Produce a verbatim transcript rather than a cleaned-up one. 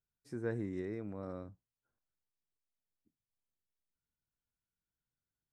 X R E, uma.